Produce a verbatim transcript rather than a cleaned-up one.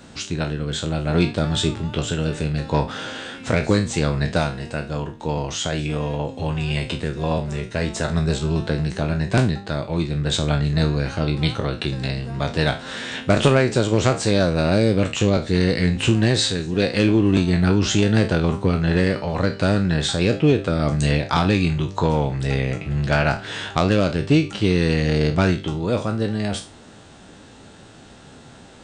Ostigalero bezala laurogeita hamasei puntu zero F M-ko frekuentzia honetan, eta gaurko saio honi ekiteko Ekaitz Hernandez dugu teknikalanetan, eta oiden bezala ni neue Javi Mikroekin batera. Bertsolaritzaz gozatzea da, eh? Bertsoak entzunez, gure helbururik nagusiena, eta gaurkoan ere horretan saiatu eta ahaleginduko gara. Alde batetik, baditugu, eh? joan den